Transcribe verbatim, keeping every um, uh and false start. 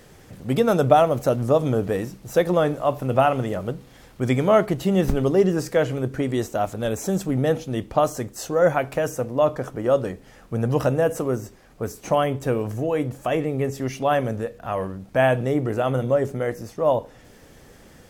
Begin on the bottom of Tzad Vav Mebez, the second line up from the bottom of the Yamud, where the Gemara continues in a related discussion from the previous daf, and that is since we mentioned the pasuk Tzror HaKesav Lakach B'Yadei, when Nebuchadnezzar was was trying to avoid fighting against Yerushalayim and the, our bad neighbors, Ammon and Moab from Eretz Yisrael,